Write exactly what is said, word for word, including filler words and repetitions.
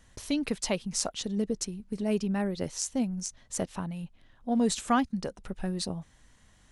"Think of taking such a liberty with Lady Meredith's things," said Fanny, almost frightened at the proposal.